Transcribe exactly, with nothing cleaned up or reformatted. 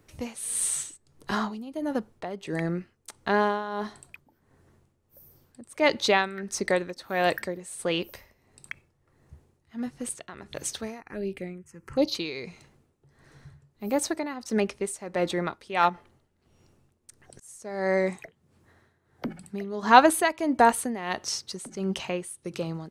this... Oh, we need another bedroom. Uh, let's get Gem to go to the toilet, go to sleep. Amethyst, Amethyst, where are we going to put you? I guess we're going to have to make this her bedroom up here. So, I mean, we'll have a second bassinet just in case the game wants